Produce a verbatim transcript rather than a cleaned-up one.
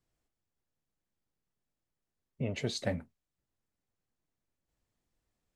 Interesting.